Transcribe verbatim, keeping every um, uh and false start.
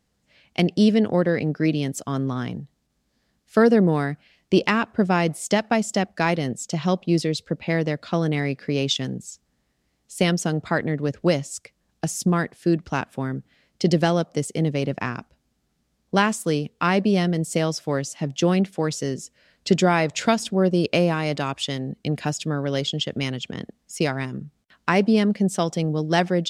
and even order ingredients online. Furthermore, the app provides step-by-step guidance to help users prepare their culinary creations. Samsung partnered with Whisk, a smart food platform, to develop this innovative app. Lastly, I B M and Salesforce have joined forces to drive trustworthy A I adoption in customer relationship management, C R M. I B M Consulting will leverage